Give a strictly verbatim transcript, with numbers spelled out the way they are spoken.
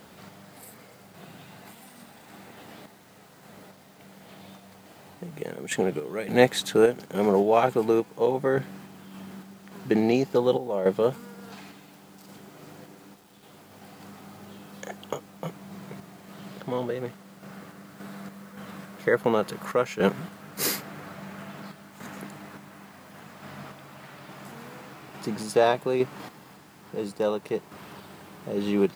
Again, I'm just going to go right next to it, and I'm going to walk the loop over beneath the little larva. Come on, baby. Careful not to crush it. It's exactly as delicate as you would